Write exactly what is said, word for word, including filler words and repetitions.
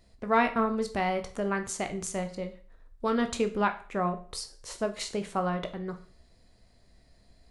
The right arm was bared, the lancet inserted. One or two black drops sluggishly followed, and nothing.